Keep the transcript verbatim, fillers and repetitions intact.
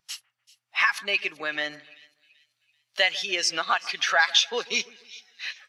half-naked women that he is not contractually